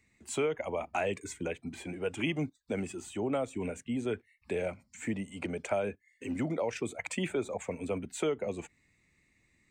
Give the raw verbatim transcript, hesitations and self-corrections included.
Bezirk, aber alt ist vielleicht ein bisschen übertrieben. Nämlich ist Jonas, Jonas Giese, der für die I G Metall im Jugendausschuss aktiv ist, auch von unserem Bezirk, also